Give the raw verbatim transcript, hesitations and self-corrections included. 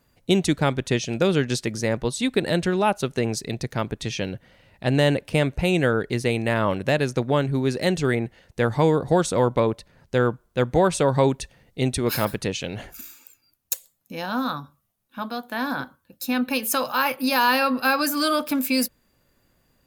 into competition. Those are just examples. You can enter lots of things into competition. And then campaigner is a noun. That is the one who is entering their ho- horse or boat, their their borse or hote into a competition. Yeah. How about that? A campaign. So I, yeah, I, I was a little confused.